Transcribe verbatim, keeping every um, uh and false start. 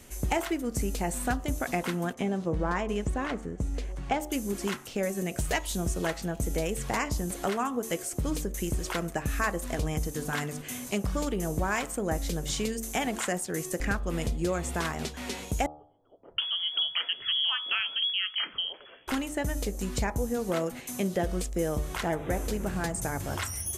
S B Boutique has something for everyone in a variety of sizes. S B Boutique carries an exceptional selection of today's fashions along with exclusive pieces from the hottest Atlanta designers, including a wide selection of shoes and accessories to complement your style. twenty-seven fifty Chapel Hill Road in Douglasville, directly behind Starbucks.